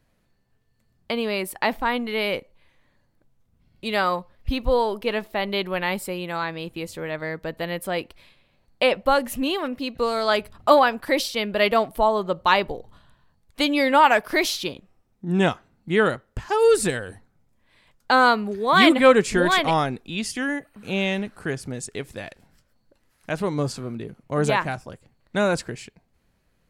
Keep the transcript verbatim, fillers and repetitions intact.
anyways, I find it, you know, people get offended when I say, you know, I'm atheist or whatever, but then it's like, it bugs me when people are like, oh, I'm Christian, but I don't follow the Bible. Then you're not a Christian. No, you're a poser. Um, one. You go to church one, on Easter and Christmas, if that. That's what most of them do. Or is yeah. that Catholic? No, that's Christian.